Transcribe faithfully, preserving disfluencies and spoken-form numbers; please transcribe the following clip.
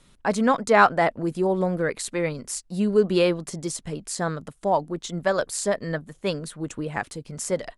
I do not doubt that, with your longer experience, you will be able to dissipate some of the fog which envelops certain of the things which we have to consider.